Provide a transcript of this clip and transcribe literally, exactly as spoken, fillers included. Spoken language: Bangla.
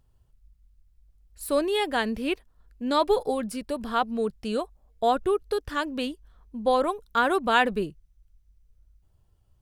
সনিয়া গাঁধীর নবঅর্জিত ভাবমূর্তিও অটুট তো থাকবেই, বরং আরও বাড়বে